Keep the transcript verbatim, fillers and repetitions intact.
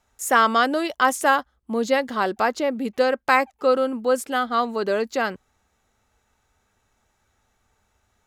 सामानूय आसा म्हजें घालपाचें भितर पॅक करून बसलां हांव वदळच्यान.